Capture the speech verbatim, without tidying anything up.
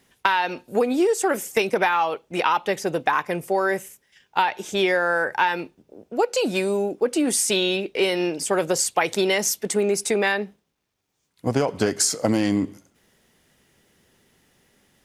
Um, when you sort of think about the optics of the back and forth uh, here, um, what do you what do you see in sort of the spikiness between these two men? Well, the optics, I mean,